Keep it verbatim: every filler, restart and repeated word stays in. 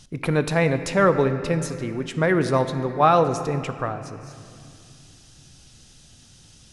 It can attain a terrible intensity which may result in the wildest enterprises.